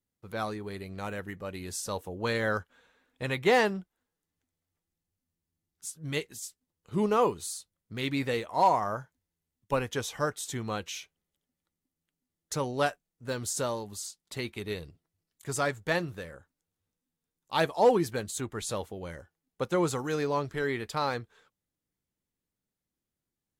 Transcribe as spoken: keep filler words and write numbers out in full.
evaluating not everybody is self-aware. And again, who knows? Maybe they are, but it just hurts too much to let themselves take it in. Because I've been there. I've always been super self-aware. But there was a really long period of time